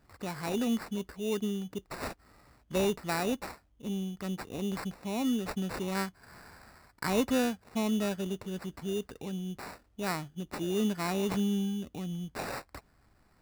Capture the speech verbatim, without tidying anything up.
der Heilungsmethoden gibt es weltweit in ganz ähnlichen Formen. Das ist eine sehr alte Form der Religiosität und ja, mit Seelenreisen und